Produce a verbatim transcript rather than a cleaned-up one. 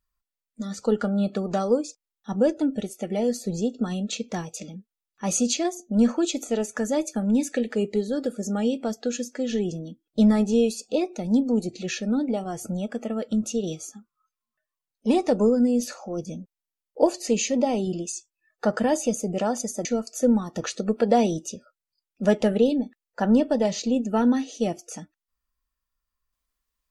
Насколько мне это удалось, об этом представляю судить моим читателям. А сейчас мне хочется рассказать вам несколько эпизодов из моей пастушеской жизни, и, надеюсь, это не будет лишено для вас некоторого интереса. Лето было на исходе. Овцы еще доились. Как раз я собирался сажать овцематок, чтобы подоить их. В это время ко мне подошли два махевца.